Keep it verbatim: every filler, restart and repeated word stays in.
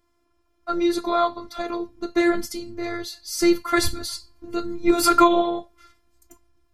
A musical album titled The Berenstein Bears Save Christmas, the Musical!